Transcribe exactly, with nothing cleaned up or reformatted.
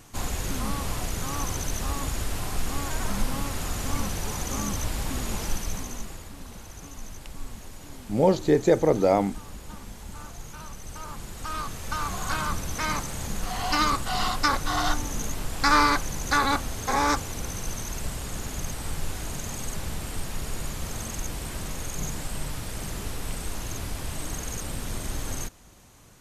Может, я тебя продам.